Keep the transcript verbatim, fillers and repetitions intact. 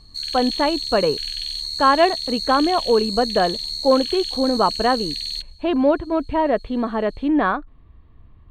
पंचाईत पडे, कारण रिकाम्या ओळीबद्दल कोणती खूण वापरावी, हे मोठमोठ्या रथीमहारथींना